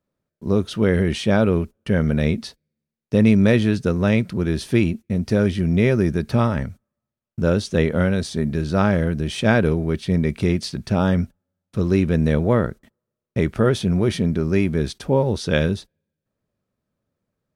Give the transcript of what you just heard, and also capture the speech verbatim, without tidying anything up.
looks where his shadow terminates. Then he measures the length with his feet and tells you nearly the time. Thus they earnestly desire the shadow which indicates the time for leaving their work. A person wishing to leave his toil says,